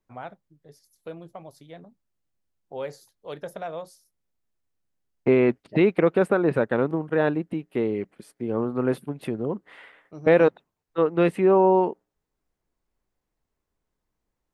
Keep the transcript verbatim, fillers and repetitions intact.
Mar, es- fue muy famosilla, ¿no? O es, ahorita está la dos. Eh, sí, creo que hasta le sacaron un reality que, pues, digamos, no les funcionó, pero Ujú. no, no he sido